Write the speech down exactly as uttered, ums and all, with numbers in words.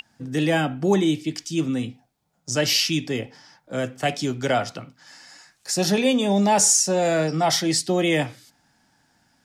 для более эффективной защиты э, таких граждан. К сожалению, у нас э, наша история